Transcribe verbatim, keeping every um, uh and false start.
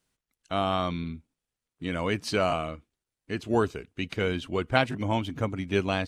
um, you know, it's uh, it's worth it because what Patrick Mahomes and company did last